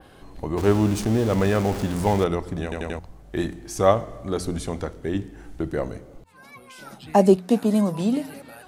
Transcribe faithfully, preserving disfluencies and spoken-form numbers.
On veut révolutionner la manière dont ils vendent à leurs clients. Et ça, la solution TACPay le permet. Avec P P L Mobile,